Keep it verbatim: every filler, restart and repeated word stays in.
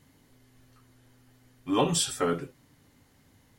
Lunsford